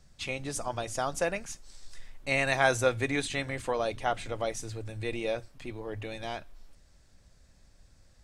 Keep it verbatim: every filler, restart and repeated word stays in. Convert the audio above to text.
changes on my sound settings, and it has a video streaming for like capture devices with NVIDIA, people who are doing that.